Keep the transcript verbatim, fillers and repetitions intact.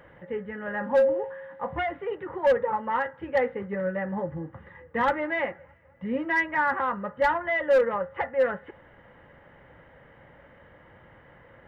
စေခြင်းလို့လည်းမဟုတ်ဘူးအဖွဲ့အစည်းတစ်ခုတောင်မှထိခိုက်စေခြင်းလို့လည်းမဟုတ်ဘူးဒါပေမဲ့ဒီနိုင်ငံဟာမပြောင်းလဲလို့တော့ဆက်ပြီးတော့